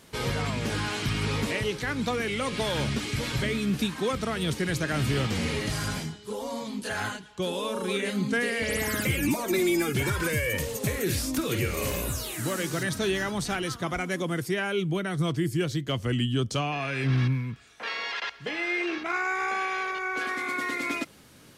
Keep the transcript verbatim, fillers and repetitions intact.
El canto del loco. veinticuatro años tiene esta canción. Contracorriente. El morning inolvidable es tuyo. Bueno, y con esto llegamos al escaparate comercial. Buenas noticias y cafelillo time.